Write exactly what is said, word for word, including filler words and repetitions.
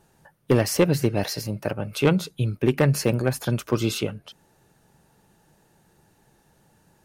I les seves diverses intervencions impliquen sengles transposicions.